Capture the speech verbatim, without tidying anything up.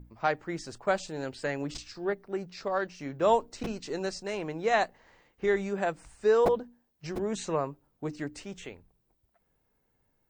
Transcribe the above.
The high priest is questioning them, saying, we strictly charge you, don't teach in this name. And yet, here you have filled Jerusalem with your teaching.